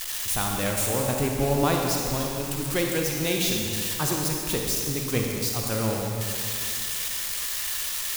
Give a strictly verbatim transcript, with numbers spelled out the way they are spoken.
I found therefore that they bore my disappointment with great resignation, as it was eclipsed in the greatness of their own.